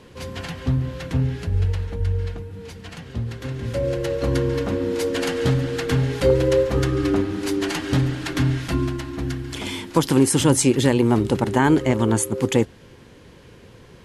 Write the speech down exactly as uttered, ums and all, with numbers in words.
Poštovani slušalci, želim vam dobar dan. Evo nas na početku